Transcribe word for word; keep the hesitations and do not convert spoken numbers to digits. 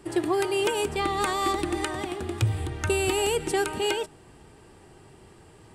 ভুলে যায় কে চোখে